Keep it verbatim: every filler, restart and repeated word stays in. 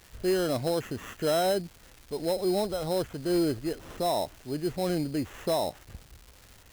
fearing a horse's stride, but what we want that horse to do is get soft. We just want him to be soft.